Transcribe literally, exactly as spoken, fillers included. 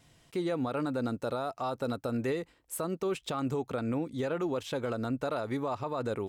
ಆಕೆಯ ಮರಣದ ನಂತರ ಆತನ ತಂದೆ ಸಂತೋಷ್ ಚಾಂಧೋಕ್ರನ್ನು ಎರಡು ವರ್ಷಗಳ ನಂತರ ವಿವಾಹವಾದರು.